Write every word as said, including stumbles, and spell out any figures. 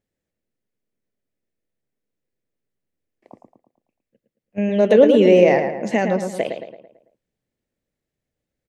No tengo ni idea, o sea, no sé.